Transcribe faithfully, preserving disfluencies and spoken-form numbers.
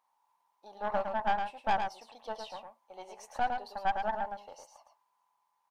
Il l'aurait convaincu par des supplications et les extrêmes de son ardeur manifeste.